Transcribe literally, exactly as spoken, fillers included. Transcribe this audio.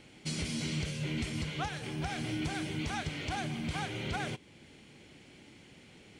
Hey, hey, hey, hey, hey, hey, hey.